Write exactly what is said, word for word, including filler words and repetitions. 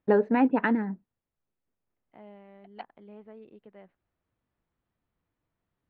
لو سمعتي عنها. آه لا، اللي هي زي ايه كده؟